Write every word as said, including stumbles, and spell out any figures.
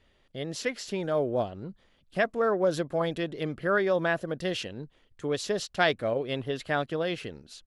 In sixteen oh one, Kepler was appointed imperial mathematician to assist Tycho in his calculations.